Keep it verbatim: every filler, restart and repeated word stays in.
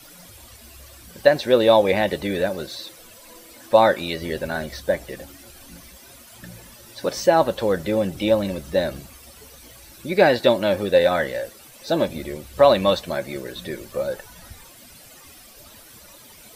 But that's really all we had to do. That was far easier than I expected. So what's Salvatore doing dealing with them? You guys don't know who they are yet. Some of you do. Probably most of my viewers do, but